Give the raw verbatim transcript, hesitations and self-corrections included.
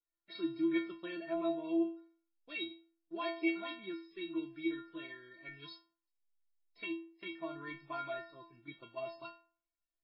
actually do get to play an M M O. Wait, why can't I be a single beater player and just take take on raids by myself and beat the boss fight?